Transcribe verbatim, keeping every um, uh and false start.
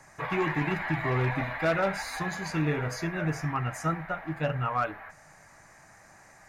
El atractivo turístico de Tilcara son sus celebraciones de Semana Santa y Carnaval.